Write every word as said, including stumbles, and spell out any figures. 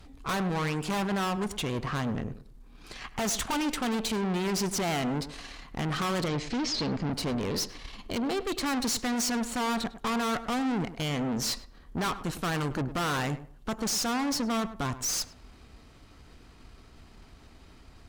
I'm Maureen Cavanaugh with Jade Hindman. As twenty twenty-two nears its end and holiday feasting continues, it may be time to spend some thought on our own ends, not the final goodbye, but the size of our butts.